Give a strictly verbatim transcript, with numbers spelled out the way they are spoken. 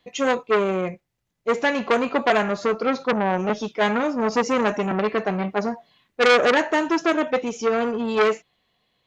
hecho que es tan icónico para nosotros como mexicanos, no sé si en Latinoamérica también pasa, pero era tanto esta repetición y es